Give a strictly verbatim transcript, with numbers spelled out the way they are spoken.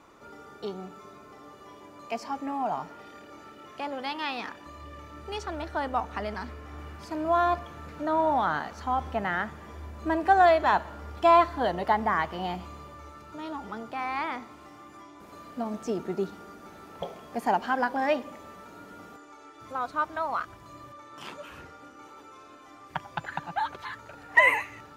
อิงแกชอบโน่เหรอแกรู้ได้ไงอ่ะนี่ฉันไม่เคยบอกใครเลยนะฉันว่าโน่อ่ะชอบแกนะมันก็เลยแบบแก้เขินโดยการด่าแกไงไม่หรอกมั้งแกลองจีบดูดิไปสารภาพรักเลยเราชอบโน่อ่ะ